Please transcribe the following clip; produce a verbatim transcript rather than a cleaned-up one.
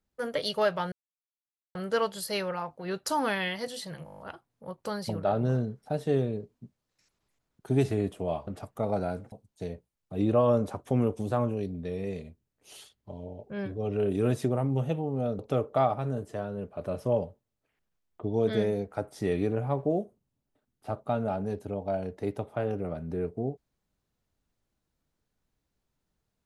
했는데 이거에 만, 만들어주세요라고 요청을 해주시는 거야? 어떤 어, 식으로 되는 거야? 나는 사실 그게 제일 좋아. 작가가 나한테 이제 아, 이런 작품을 구상 중인데 어, 응, 이거를 이런 식으로 한번 해보면 어떨까 하는 제안을 받아서 그거에 응, 대해 같이 얘기를 하고 작가는 안에 들어갈 데이터 파일을 만들고